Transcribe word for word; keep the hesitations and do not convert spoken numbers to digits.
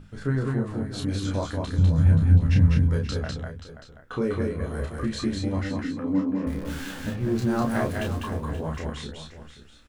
Three or four nights, Miss talking to my head, watching her in bed tonight. Clearly, I preceded Washington, and he was now out at the watchers.